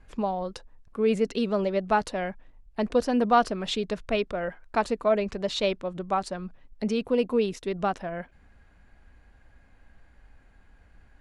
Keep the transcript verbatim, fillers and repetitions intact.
mold, grease it evenly with butter, and put on the bottom a sheet of paper cut according to the shape of the bottom and equally greased with butter.